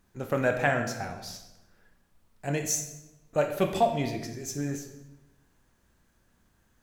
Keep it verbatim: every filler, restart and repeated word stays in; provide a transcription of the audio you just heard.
from their parents' house. And it's like, for pop music, it's this